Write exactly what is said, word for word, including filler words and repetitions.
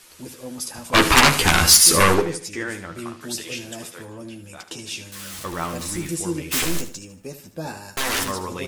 with almost half of our podcasts are sharing our conversations with our running medication around reformation, our relationship